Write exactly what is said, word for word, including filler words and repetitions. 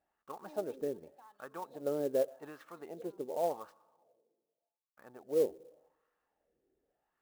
Don't misunderstand me. I don't deny that it is for the interest of all of us, and it will.